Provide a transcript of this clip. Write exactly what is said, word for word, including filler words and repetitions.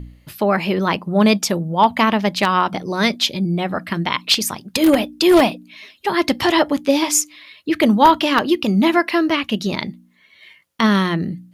before who like wanted to walk out of a job at lunch and never come back. She's like, do it, do it. You don't have to put up with this. You can walk out. You can never come back again. Um,